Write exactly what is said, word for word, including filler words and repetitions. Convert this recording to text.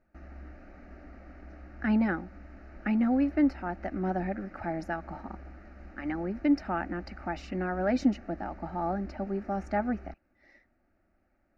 I know. I know we've been taught that motherhood requires alcohol. I know we've been taught not to question our relationship with alcohol until we've lost everything.